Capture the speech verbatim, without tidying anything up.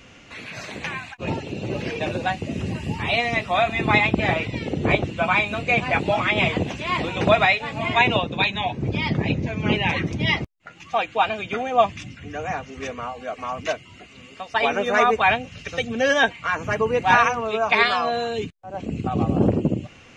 Được đây. Hãy khỏi mấy bay anh này. Anh tụi bay nó cái đẹp bom anh này. Tụi tụi bay không bay nổi, tụi bay nọ. Anh chơi may này. Hỏi quả nó hơi dú mấy không? Được cái vụ việc màu việc màu được. Không say như màu quả nó tinh nữa. À say bố biết cá. Cá ơi. Bảo bảo.